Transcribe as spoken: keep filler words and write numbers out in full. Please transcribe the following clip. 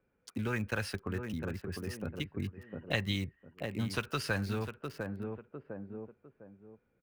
Il loro interesse collettivo di questi stati qui è di, in un certo senso,